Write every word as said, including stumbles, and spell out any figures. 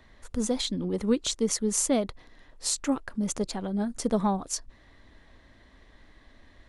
The possession with which this was said struck Mister Challoner to the heart.